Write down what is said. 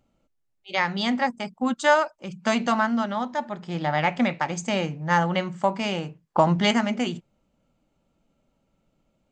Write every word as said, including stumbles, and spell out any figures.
Mira, mientras te escucho, estoy tomando nota porque la verdad que me parece, nada, un enfoque completamente distinto.